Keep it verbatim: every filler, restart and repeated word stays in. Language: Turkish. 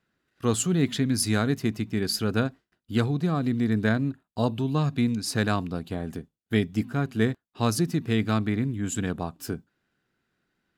Resul-i Ekrem'i ziyaret ettikleri sırada Yahudi alimlerinden Abdullah bin Selam da geldi ve dikkatle Hazreti Peygamber'in yüzüne baktı.